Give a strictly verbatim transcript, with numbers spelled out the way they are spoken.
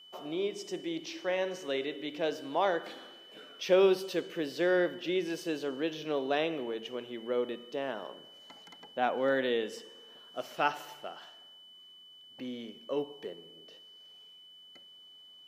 needs to be translated because Mark chose to preserve Jesus' original language when he wrote it down. That word is aphatha, be opened.